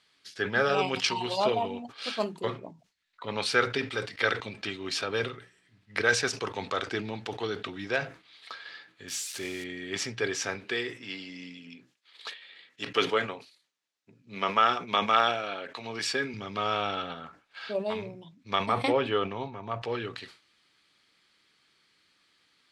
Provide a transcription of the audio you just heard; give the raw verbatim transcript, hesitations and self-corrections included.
Este, me ha dado Me mucho gusto mucho con contigo. conocerte y platicar contigo y saber gracias por compartirme un poco de tu vida. Este, es interesante y y pues bueno, mamá mamá, ¿cómo dicen? Mamá Solo hay mam una. mamá pollo, ¿no? Mamá pollo que